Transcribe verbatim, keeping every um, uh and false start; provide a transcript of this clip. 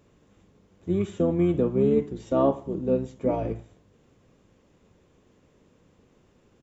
please show me the way to South Woodlands Drive